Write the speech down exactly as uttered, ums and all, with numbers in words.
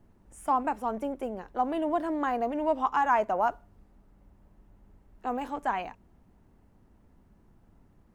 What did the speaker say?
ซ้อมแบบซ้อมจริงๆอะเราไม่รู้ว่าทำไมนะไม่รู้ว่าเพราะอะไรแต่ว่าเราไม่เข้าใจอะ